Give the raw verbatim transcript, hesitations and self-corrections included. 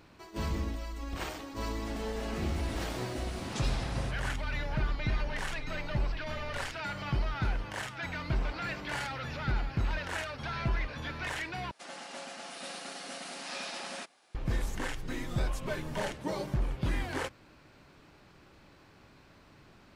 Make more growth.